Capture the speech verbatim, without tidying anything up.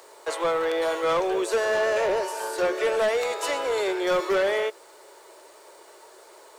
There's worry and roses circulating in your brain.